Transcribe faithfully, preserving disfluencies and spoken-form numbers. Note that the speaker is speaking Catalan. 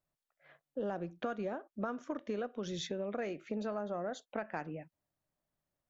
La victòria va enfortir la posició del rei, fins aleshores precària.